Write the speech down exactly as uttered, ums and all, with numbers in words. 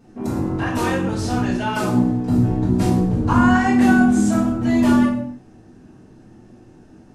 And when the sun is out, I got something I